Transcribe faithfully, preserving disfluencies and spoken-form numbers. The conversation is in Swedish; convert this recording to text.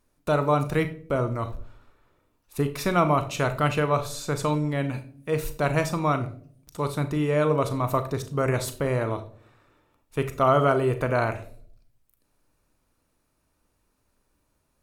Inter vann trippeln och fick sina matcher. Kanske var säsongen efter Hesoman tjugohundratio elva som man faktiskt började spela. Fick ta över lite där.